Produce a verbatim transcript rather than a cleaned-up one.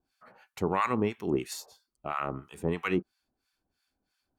Toronto Maple Leafs. Um, if anybody